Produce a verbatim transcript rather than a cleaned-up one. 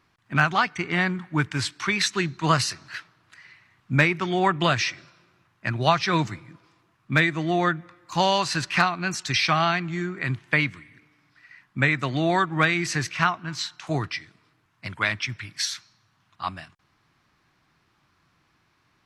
And I'd like to end with this priestly blessing. May the Lord bless you and watch over you. May the Lord cause his countenance to shine you and favor you. May the Lord raise his countenance towards you and grant you peace. Amen.